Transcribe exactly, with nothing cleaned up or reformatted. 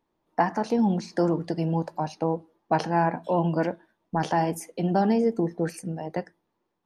Даатгалын хөнгөлөлтөөр өгдөг эмүүд голдуу, Болгар, Унгар, Малайз, Индонезид үйлдвэрлэсэн байдаг.